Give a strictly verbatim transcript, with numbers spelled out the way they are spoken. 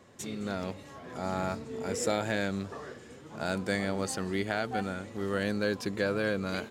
No, uh, I saw him. I think I was in rehab, and uh, we were in there together, and uh,